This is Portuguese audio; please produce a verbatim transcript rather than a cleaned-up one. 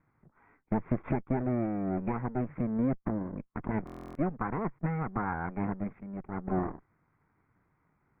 Eu assisti aquele Guerra do Infinito, aquele filme, parece, né? A Guerra do Infinito lá do...